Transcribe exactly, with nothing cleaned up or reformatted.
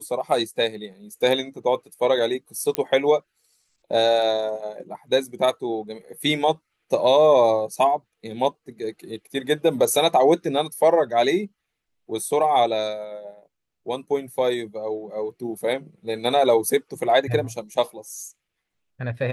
بصراحة يستاهل، يعني يستاهل ان انت تقعد تتفرج عليه، قصته حلوة. آه الاحداث بتاعته جم... في مط اه صعب يعني، مط ج- ك- كتير جدا، بس انا اتعودت ان انا اتفرج عليه والسرعة على واحد فاصلة خمسة او او اتنين، فاهم؟ لان انا لو سبته في العادي كده مش ه- مش هخلص. انا فاهم.